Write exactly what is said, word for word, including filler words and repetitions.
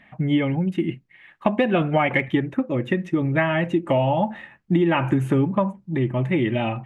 Nhiều đúng không chị? Không biết là ngoài cái kiến thức ở trên trường ra ấy, chị có đi làm từ sớm không để có thể là